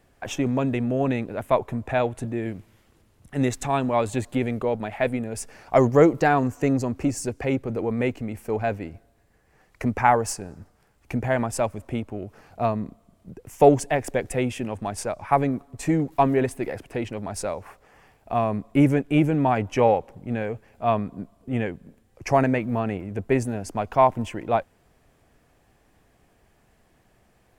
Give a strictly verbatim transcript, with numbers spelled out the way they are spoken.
Actually, on Monday morning, I felt compelled to do, in this time where I was just giving God my heaviness, I wrote down things on pieces of paper that were making me feel heavy. Comparison, comparing myself with people, um, false expectation of myself, having too unrealistic expectation of myself. Um, even even my job, you know, um, you know, trying to make money, the business, my carpentry, like.